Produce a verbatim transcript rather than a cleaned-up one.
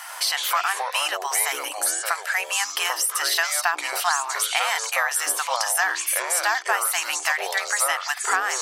For unbeatable savings, from premium gifts to show-stopping flowers and irresistible desserts. Start by saving thirty-three percent with Prime